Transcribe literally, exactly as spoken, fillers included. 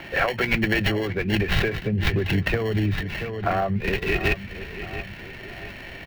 helping individuals that need assistance with utilities. Um, it, it, it,